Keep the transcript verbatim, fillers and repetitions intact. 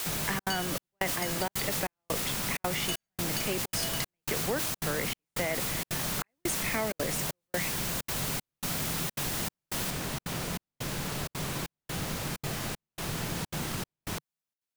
um, what I loved about how she turned the tables to make it work for her is she said, I was powerless over